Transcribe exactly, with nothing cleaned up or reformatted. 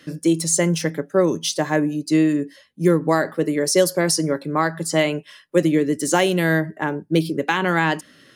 data-centric approach to how you do your work, whether you're a salesperson, you're working marketing, whether you're the designer, um, making the banner ad.